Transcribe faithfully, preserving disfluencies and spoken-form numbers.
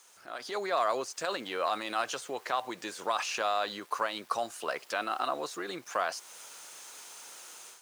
Uh, here we are. I was telling you, I mean, I just woke up with this Russia-Ukraine conflict, and, and I was really impressed.